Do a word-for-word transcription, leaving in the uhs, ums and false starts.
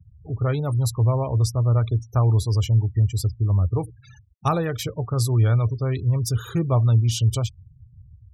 Ukraina wnioskowała o dostawę rakiet Taurus o zasięgu pięćset kilometrów, ale jak się okazuje, no tutaj Niemcy chyba w najbliższym czasie